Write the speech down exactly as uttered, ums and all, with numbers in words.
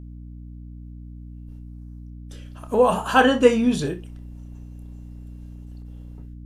Well, how did they use it?